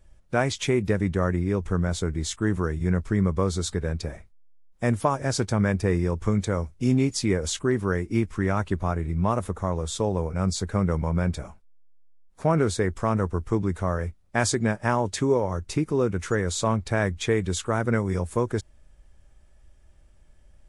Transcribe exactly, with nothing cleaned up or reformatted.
Dice che devi dardi il permesso di scrivere una prima bozza scadente. En fa esattamente il punto, inizia a scrivere e preoccupati di modificarlo solo in un secondo momento. Quando sei pronto per pubblicare, assigna al tuo articolo de tre a song tag che descrivono il focus.